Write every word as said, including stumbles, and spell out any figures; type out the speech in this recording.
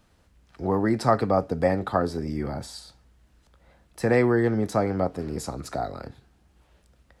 where we talk about the banned cars of the U S. Today we're going to be talking about the Nissan Skyline.